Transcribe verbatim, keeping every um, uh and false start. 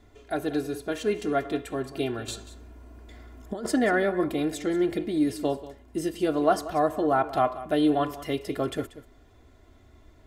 as it is especially directed towards gamers. One scenario where game streaming could be useful is if you have a less powerful laptop that you want to take to go to a